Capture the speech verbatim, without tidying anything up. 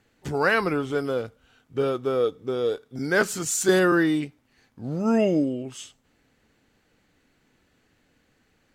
parameters and the the the the necessary rules